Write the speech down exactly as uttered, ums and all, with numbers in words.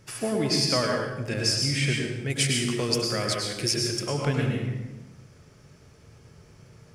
Before we start this, you should make sure you close the browser, because if it's open and